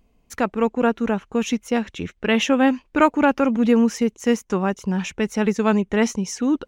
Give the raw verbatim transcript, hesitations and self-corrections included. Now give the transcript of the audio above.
prokuratúra v Košiciach či v Prešove, prokurátor bude musieť cestovať na špecializovaný trestný súd